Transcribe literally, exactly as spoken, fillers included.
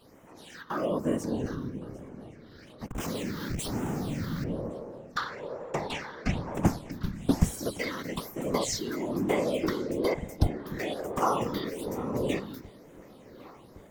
All this is the kind of things you made.